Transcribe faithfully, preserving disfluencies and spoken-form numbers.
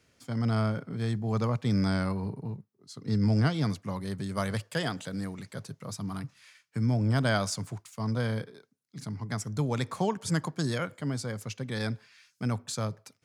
För jag menar, vi har ju båda varit inne och, och i många genusbloggar är vi ju varje vecka egentligen i olika typer av sammanhang. Hur många det är som fortfarande liksom har ganska dålig koll på sina kopior, kan man ju säga, första grejen. Men också att